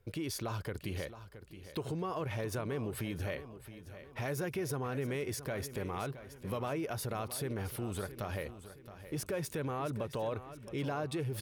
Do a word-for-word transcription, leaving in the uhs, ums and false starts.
کی اصلاح کرتی ہے۔ تخمہ اور ہیضہ میں مفید ہے۔ ہیضہ کے زمانے میں اس کا استعمال وبائی اثرات سے محفوظ رکھتا ہے۔ اس کا استعمال بطور علاج